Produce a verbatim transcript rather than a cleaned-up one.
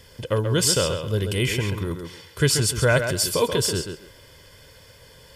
ERISA litigation group Chris's practice focuses